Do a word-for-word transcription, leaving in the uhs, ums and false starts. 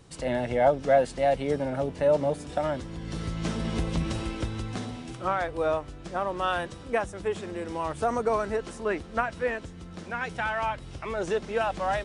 Staying out here, I would rather stay out here than in a hotel most of the time. All right, well, y'all don't mind. We got some fishing to do tomorrow, so I'm gonna go and hit the sleep. Night, Vince. Night, Ty Rock. I'm gonna zip you up, all right?